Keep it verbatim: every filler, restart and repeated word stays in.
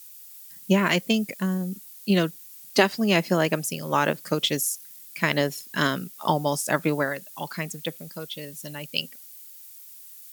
Yeah, I think, um, you know, definitely I feel like I'm seeing a lot of coaches kind of um, almost everywhere, all kinds of different coaches. And I think